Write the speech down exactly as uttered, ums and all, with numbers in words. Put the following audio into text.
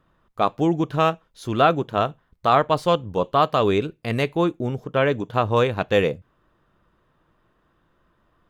কাপোৰ গুঠা, চোলা গুঠা, তাৰ পাছত বতা টাৱেল এনেকৈ ঊণ সূতাৰে গুঠা হয় হাতেৰে